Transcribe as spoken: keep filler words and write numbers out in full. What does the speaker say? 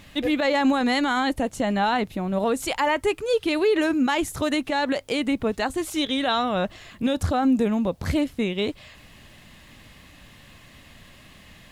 Et puis, bah, il y a moi-même, hein, Tatiana. Et puis, on aura aussi à la technique. Et oui, le maestro des câbles et des potards. C'est Cyril, hein, euh, notre homme de l'ombre préféré.